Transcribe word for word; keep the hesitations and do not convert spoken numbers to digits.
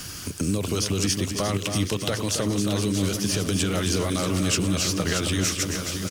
Northwest Logistic Park i pod taką samą nazwą inwestycja będzie realizowana również u nas w Stargardzie już w